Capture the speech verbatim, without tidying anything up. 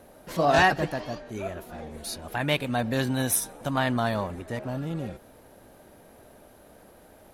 For that, that, that, that, you gotta find yourself. I make it my business to mind my own. You take my meaning?